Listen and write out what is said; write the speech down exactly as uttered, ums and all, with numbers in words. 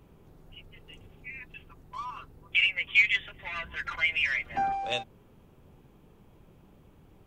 Getting the hugest applause they're claiming right now. And